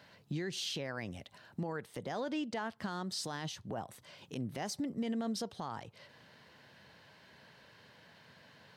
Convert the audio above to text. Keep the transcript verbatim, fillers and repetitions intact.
You're sharing it. More at fidelity.com slash wealth. Investment minimums apply.